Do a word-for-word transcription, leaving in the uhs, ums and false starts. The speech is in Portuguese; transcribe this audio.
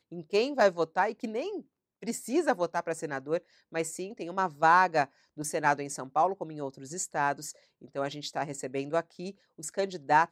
em quem vai votar e que nem precisa votar para senador, mas sim tem uma vaga do Senado em São Paulo, como em outros estados. Então a gente está recebendo aqui os candidatos